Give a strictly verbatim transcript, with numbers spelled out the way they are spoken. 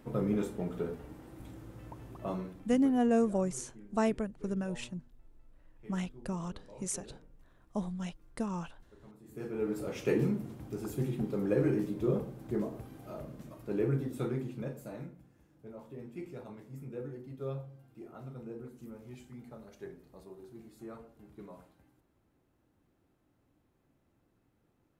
oder Minuspunkte. Um, then in a low voice, vibrant with emotion, "My God," he said. "Oh my God." Da kann man sich selber Levels erstellen. Das ist wirklich mit einem Level-Editor gemacht. Der Level-Editor soll wirklich nett sein, denn auch die Entwickler haben mit diesem Level-Editor die anderen Levels, die man hier spielen kann, erstellt. Also das ist wirklich sehr gut gemacht.